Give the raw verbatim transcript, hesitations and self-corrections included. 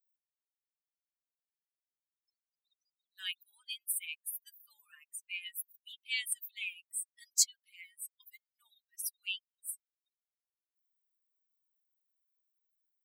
Like all insects, the thorax bears three pairs of legs and two pairs of enormous wings.